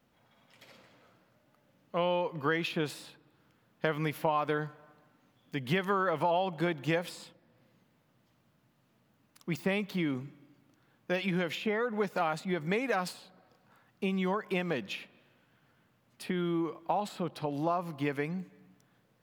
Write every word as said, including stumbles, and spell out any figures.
Oh, gracious Heavenly Father, the giver of all good gifts, we thank you that you have shared with us, you have made us in your image to also to love giving